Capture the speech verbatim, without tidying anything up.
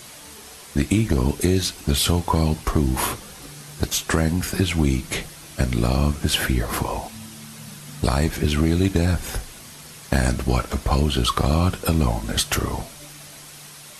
The ego is the so-called proof that strength is weak and love is fearful. Life is really death, and what opposes God alone is true.